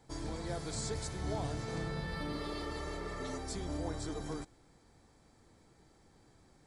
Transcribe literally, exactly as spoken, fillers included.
When you have the sixty-one, eighteen points in the first.